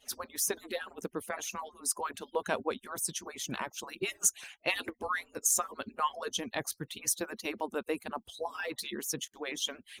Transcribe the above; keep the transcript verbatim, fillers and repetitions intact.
is when you're sitting down with a professional who's going to look at what your situation actually is and bring some knowledge and expertise to the table that they can apply to your situation